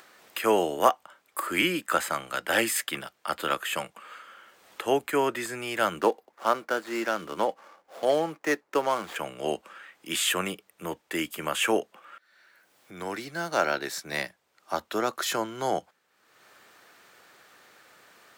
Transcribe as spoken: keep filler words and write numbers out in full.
今日はクイーカさんが大好きなアトラクション、東京ディズニーランドファンタジーランドのホーンテッドマンションを一緒に乗っていきましょう。乗りながらですね、アトラクションの